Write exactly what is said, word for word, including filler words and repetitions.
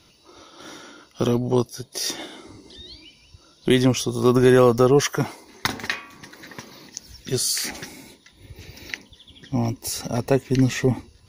работать. Видим, что тут отгорела дорожка из... вот. А так видно, что